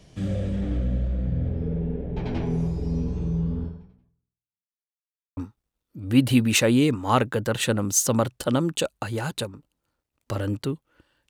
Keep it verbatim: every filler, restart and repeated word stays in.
विधिविषये मार्गदर्शनं समर्थनं च अयाचं, परन्तु